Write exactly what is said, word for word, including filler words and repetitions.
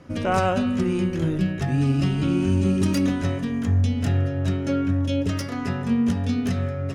thought we would be.